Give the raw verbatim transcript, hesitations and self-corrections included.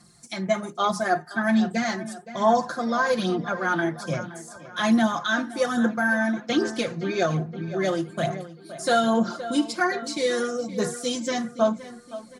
And then we also have current events all colliding around our kids. I know I'm feeling the burn. Things get real really quick. So we turn to the season